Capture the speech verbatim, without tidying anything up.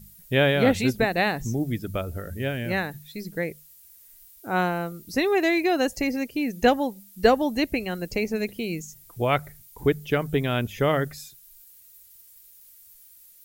Yeah, yeah. Yeah, she's badass. Movies about her. Yeah, yeah. Yeah, she's great. Um. So anyway, there you go. That's Taste of the Keys. Double, double dipping on the Taste of the Keys. Quack, quit jumping on sharks.